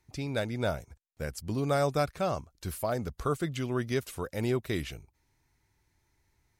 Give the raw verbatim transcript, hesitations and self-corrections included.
ninety-nine. That's Blue Nile dot com to find the perfect jewelry gift for any occasion.